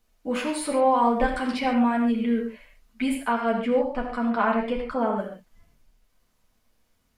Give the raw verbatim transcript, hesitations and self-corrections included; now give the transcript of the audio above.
Ушул суроо алда канча маанилүү? Биз ага жооп тапканга аракет кылалы.